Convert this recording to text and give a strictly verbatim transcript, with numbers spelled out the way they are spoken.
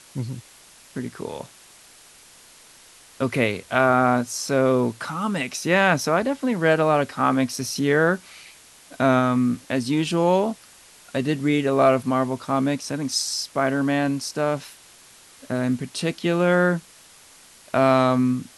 Mhm. Pretty cool. Okay, uh, so comics, yeah, so I definitely read a lot of comics this year. Um, as usual, I did read a lot of Marvel comics. I think Spider-Man stuff, uh, in particular. Um